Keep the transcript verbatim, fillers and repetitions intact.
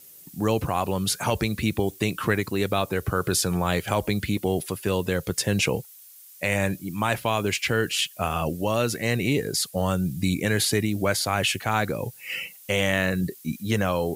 real problems, helping people think critically about their purpose in life, helping people fulfill their potential. And my father's church uh, was and is on the inner city, West Side Chicago. And, you know,